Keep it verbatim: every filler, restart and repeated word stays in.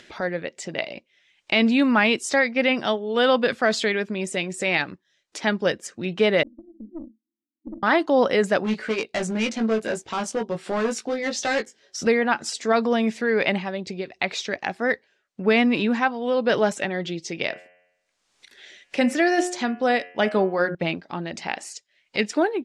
part of it today. And you might start getting a little bit frustrated with me saying, Sam, templates, we get it. My goal is that we create as many templates as possible before the school year starts so that you're not struggling through and having to give extra effort when you have a little bit less energy to give. Consider this template like a word bank on a test. It's going to